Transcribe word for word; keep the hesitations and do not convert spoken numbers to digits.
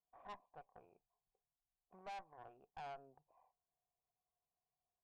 fantastically lovely and